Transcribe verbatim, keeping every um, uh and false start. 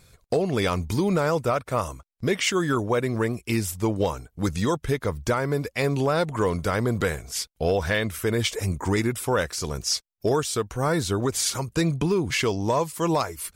Only on Blue Nile dot com. Make sure your wedding ring is the one with your pick of diamond and lab-grown diamond bands, all hand-finished and graded for excellence. Or surprise her with something blue she'll love for life